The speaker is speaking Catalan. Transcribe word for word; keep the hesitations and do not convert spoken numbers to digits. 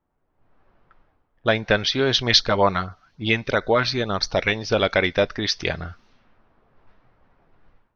La intenció és més que bona, i entra quasi en els terrenys de la caritat cristiana.